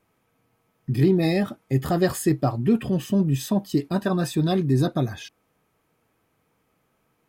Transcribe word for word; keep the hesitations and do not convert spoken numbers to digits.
Grimert est traversée par deux tronçons du Sentier international des Appalaches.